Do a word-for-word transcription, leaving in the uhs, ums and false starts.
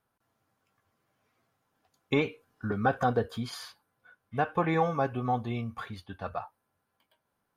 Et, le matin d'Athis, Napoléon m'a demandé une prise de tabac.